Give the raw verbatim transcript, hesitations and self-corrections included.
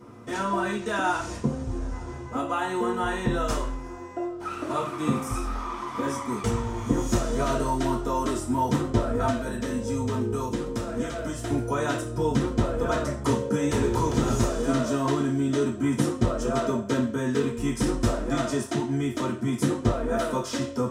Yan Waida, Baba ni wana hello. Updates, let's go. Y'all don't want all this smoke. I'm better than you, I'm dope. You bitch from quiet to poke. Don't to go pay the coke. Kim Jong holding me little beats. Check out the bang bang little kicks. D Js put me for the beats. I fuck shit up.